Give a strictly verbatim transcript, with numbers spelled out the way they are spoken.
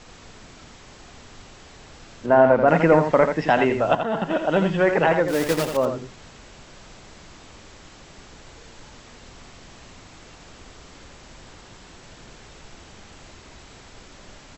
لا انا بقى كده ما اتفرجتش عليه بقى. انا مش فاكر حاجه زي كده خالص.